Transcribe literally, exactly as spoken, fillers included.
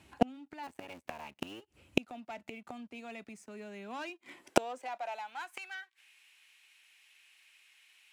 Un placer estar aquí y compartir contigo el episodio de hoy. Todo sea para la máxima.